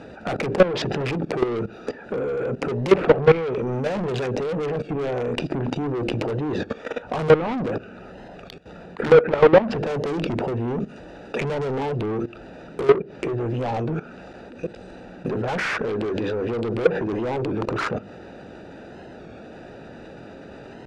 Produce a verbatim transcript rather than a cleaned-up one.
à quel point cette logique peut, euh, peut déformer même les intérêts des gens qui, euh, qui cultivent, qui produisent. En Hollande, le, la Hollande, c'est un pays qui produit énormément de œufs et de viande, de vaches, de, de, de viande de bœuf et de viande de cochon.